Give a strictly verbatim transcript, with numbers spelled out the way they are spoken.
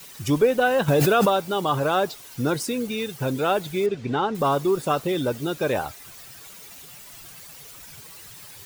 જુબેદાએ હૈદરાબાદના મહારાજ નરસિંગગીર ધનરાજગીર જ્ઞાન બહાદુર સાથે લગ્ન કર્યા.